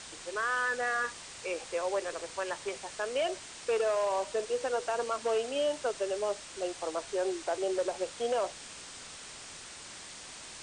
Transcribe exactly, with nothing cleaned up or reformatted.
de semana, este, o bueno, lo que fue en las fiestas también, pero se empieza a notar más movimiento, tenemos la información también de los vecinos